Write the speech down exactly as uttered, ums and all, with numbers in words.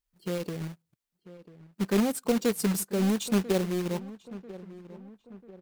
Наконец кончился бесконечный первый урок.